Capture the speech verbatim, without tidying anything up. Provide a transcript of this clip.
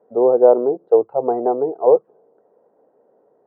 दो हज़ार में चौथा महीना में और